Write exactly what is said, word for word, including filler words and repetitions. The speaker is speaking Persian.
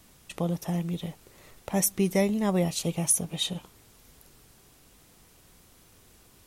بالاتر میره، پس بیدلیل نباید شکسته بشه.